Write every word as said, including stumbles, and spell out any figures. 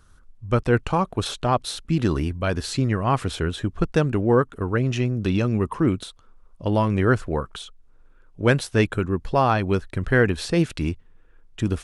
But their talk was stopped speedily by the senior officers who put them to work arranging the young recruits along the earthworks, whence they could reply with comparative safety to the